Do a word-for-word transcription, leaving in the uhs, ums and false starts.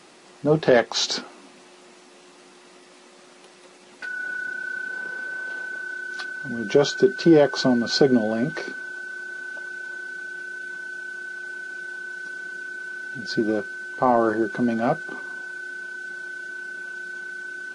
No text. We adjust the T X on the signal link. You can see the power here coming up.